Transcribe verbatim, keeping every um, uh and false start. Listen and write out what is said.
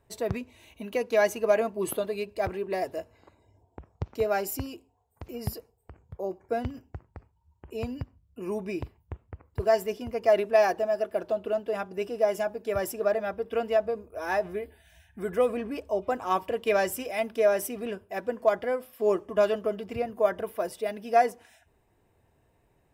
अभी इनके केवाईसी के बारे में पूछता हूँ तो ये क्या रिप्लाई आता है, KYC is open in Ruby. तो गाइस देखिए इनका क्या रिप्लाई आता है, मैं अगर करता हूँ तुरंत तो यहाँ पे देखिए गाइस यहाँ पे केवाईसी के बारे में यहाँ पे तुरंत यहाँ पे withdraw will be open after KYC and KYC will happen quarter four two thousand twenty three and quarter first, यानी कि गाइस